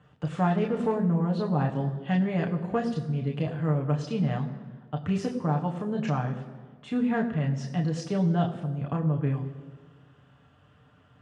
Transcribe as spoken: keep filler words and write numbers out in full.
The Friday before Nora's arrival, Henriette requested me to get her a rusty nail, a piece of gravel from the drive, two hairpins, and a steel nut from the automobile.